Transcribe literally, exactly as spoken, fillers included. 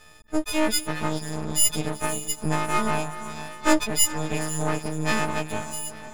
Who cares for hiding the mosquito bites in the forest? Hunters know there's more than one, I guess.